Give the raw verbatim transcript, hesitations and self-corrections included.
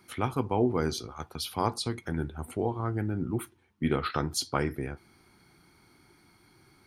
Flache Bauweise hat das Fahrzeug einen hervorragenden Luftwiderstandsbeiwert.